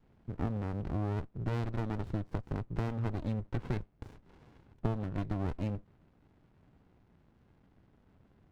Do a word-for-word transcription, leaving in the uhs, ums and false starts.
innan, och där drar man slutsatsen att den hade inte skett om vi då inte